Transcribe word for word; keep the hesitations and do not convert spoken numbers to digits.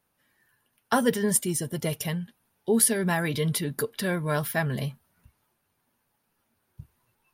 Other dynasties of the Deccan also married into Gupta royal family.